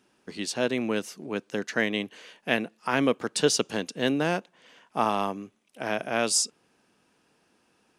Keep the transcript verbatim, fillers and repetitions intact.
he's heading with, with their training, and I'm a participant in that. Um, as